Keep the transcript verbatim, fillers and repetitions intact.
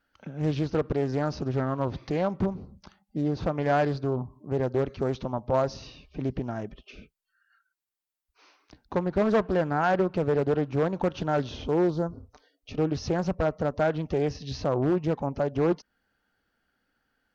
Registro a presença do Jornal Novo Tempo e os familiares do vereador que hoje toma posse, Felipe Naibrit. Comunicamos ao plenário que a vereadora Dione Cortinaz de Souza tirou licença para tratar de interesses de saúde a contar de oito